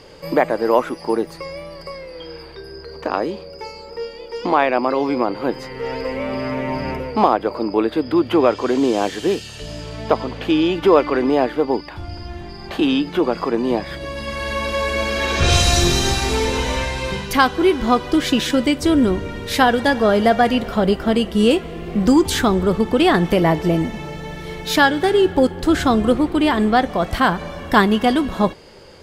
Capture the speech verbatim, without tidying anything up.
বেটাদের অসুখ করেছে, তাই মায়ের আমার অভিমান হয়েছে। মা যখন বলেছে দুধ জোগাড় করে নিয়ে আসবে, তখন ঠিক জোগাড় করে নিয়ে আসবে বউটা, ঠিক জোগাড় করে নিয়ে আসবে। ঠাকুরের ভক্ত শিষ্যদের জন্য সারদা গয়লাবাড়ির ঘরে ঘরে গিয়ে দুধ সংগ্রহ করে আনতে লাগলেন। সারদার এই পথ্য সংগ্রহ করে আনবার কথা কানে গেল ভক্ত